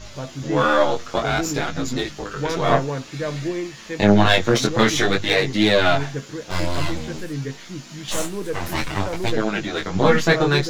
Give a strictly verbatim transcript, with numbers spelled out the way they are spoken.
world-class downhill skateboarder as well. And when I first approached her with the idea, um, I think I want to do like a motorcycle next